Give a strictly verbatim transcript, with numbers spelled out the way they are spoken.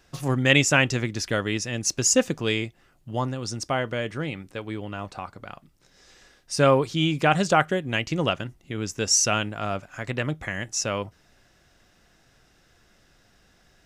for many scientific discoveries, and specifically one that was inspired by a dream that we will now talk about. So he got his doctorate in nineteen eleven. He was the son of academic parents. So